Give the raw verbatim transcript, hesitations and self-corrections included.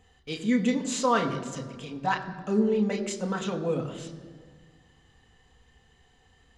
If you didn't sign it, said the king, that only makes the matter worse.